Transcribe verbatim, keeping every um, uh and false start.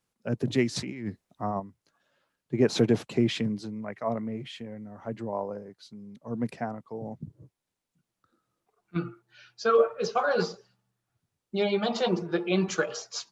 at the J C um, to get certifications in like automation or hydraulics and or mechanical. So as far as, you know, you mentioned the interests